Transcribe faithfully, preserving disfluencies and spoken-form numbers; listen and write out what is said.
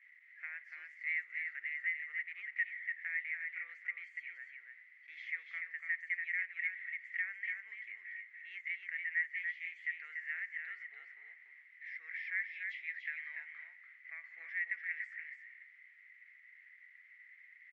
Отсутствие выхода из этого лабиринта Олега просто бесило. Еще как-то совсем не радовали странные звуки, изредка доносящиеся то сзади, то сбоку, шуршание чьих-то ног, похоже, это крысы.